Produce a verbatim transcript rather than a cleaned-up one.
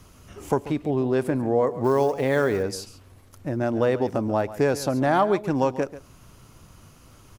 for people who live in rural areas and then label them like this. So now we can look at